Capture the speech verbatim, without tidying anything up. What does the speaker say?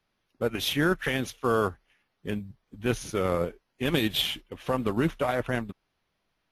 But the shear transfer in this uh, image from the roof diaphragm